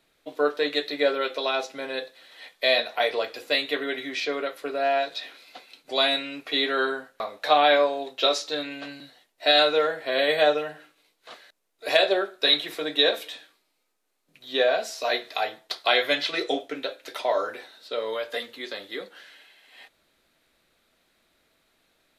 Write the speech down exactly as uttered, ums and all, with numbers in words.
birthday get together at the last minute, and I'd like to thank everybody who showed up for that. Glenn, Peter, um, Kyle, Justin, Heather. Hey, Heather. Heather, thank you for the gift. Yes, I, I, I eventually opened up the card, so uh, thank you, thank you.